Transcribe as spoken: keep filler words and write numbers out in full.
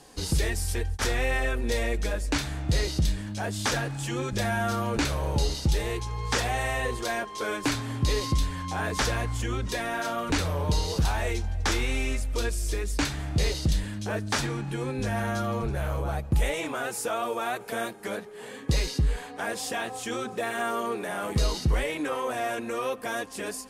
Sensitive niggas, hey, I shut you down. No bitch ass rappers, hey, I shut you down. No hype these pussies, hey, what you do now? Now I came, I saw, I conquered, hey, I shut you down. Now your brain don't have no conscience,